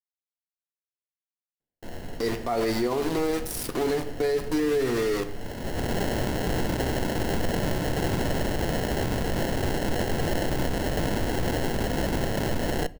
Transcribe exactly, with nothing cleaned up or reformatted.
El pabellón no es una especie de...